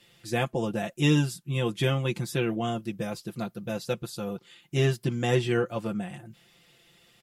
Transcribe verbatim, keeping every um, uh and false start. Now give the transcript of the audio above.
example of that is, you know, generally considered one of the best, if not the best episode, is The Measure of a Man.